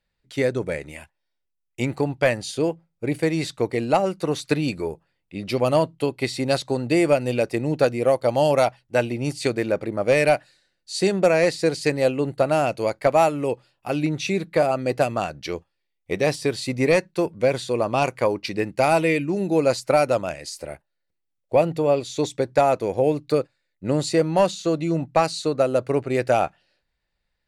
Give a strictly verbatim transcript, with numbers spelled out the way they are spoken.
chiedo venia. In compenso riferisco che l'altro strigo, il giovanotto che si nascondeva nella tenuta di Rocamora dall'inizio della primavera, sembra essersene allontanato a cavallo all'incirca a metà maggio ed essersi diretto verso la Marca occidentale lungo la strada maestra. Quanto al sospettato Holt, non si è mosso di un passo dalla proprietà,